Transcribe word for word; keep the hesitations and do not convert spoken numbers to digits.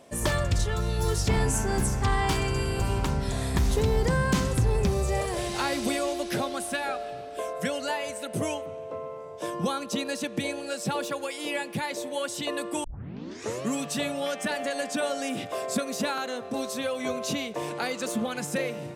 I will overcome myself, realize the proof。忘记那些冰冷的嘲笑，我依然开始我新的故。如今我站在了这里，剩下的不只有勇气。I just wanna say。